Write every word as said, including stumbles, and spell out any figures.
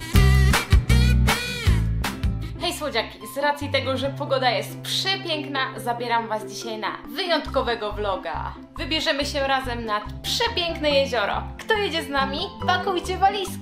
Hej słodziaki, z racji tego, że pogoda jest przepiękna, zabieram Was dzisiaj na wyjątkowego vloga. Wybierzemy się razem nad przepiękne jezioro. Kto jedzie z nami? Pakujcie walizki!